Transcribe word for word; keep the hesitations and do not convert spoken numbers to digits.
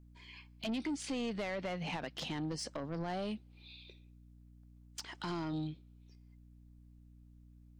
And you can see there that they have a canvas overlay. Um,